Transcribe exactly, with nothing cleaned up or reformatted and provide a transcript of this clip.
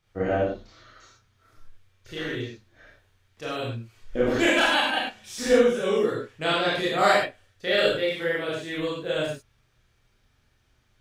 Perhaps. Period. Done. Show's over. No, I'm not kidding. All right. Taylor, thank you very much, dude. We'll, uh,